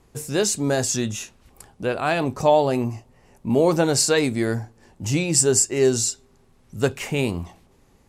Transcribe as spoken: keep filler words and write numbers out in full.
This message that I am calling more than a Savior, Jesus is the King.